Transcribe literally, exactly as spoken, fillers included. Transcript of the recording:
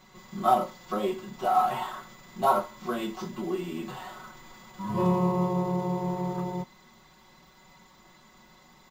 I'm not afraid to die. Not afraid to bleed.